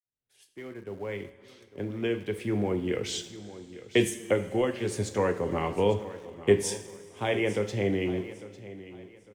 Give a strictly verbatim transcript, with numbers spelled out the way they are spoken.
spirited away and lived a few more years. It's a gorgeous historical novel. It's highly entertaining.